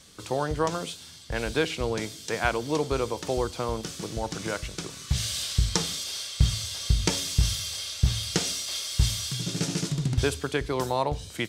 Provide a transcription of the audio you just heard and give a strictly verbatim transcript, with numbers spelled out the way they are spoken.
for touring drummers, and additionally, they add a little bit of a fuller tone with more projection to them. This particular model features